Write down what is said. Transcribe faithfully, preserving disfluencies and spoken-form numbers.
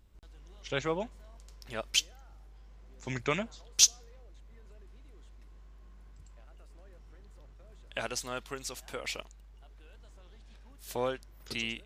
Schleichwerbung? Ja. Psst. Von McDonald's? Psst. Er hat das neue Prince of Persia. Voll die